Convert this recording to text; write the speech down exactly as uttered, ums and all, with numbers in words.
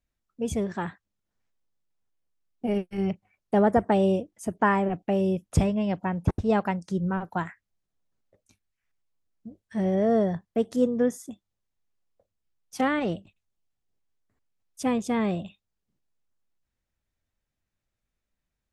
ไม่ซื้อค่ะเออแต่ว่าจะไปสไตล์แบบไปใช้เงินกับการเที่ยวการกินมากกว่าเออไปกินดูสิใช่ใช่ใช่